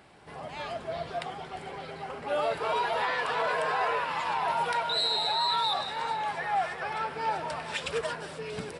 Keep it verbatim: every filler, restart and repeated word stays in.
We want to see you.